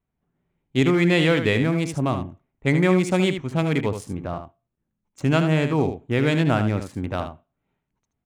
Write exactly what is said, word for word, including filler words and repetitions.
이로 인해 열네 명이 사망, 백 명 이상이 부상을 입었습니다. 지난해에도 예외는 아니었습니다.